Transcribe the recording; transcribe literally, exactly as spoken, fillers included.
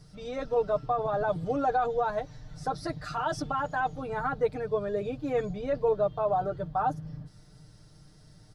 पीए गोलगप्पा वाला वो लगा हुआ है। सबसे खास बात आपको यहाँ देखने को मिलेगी कि एमबीए गोलगप्पा वालों के पास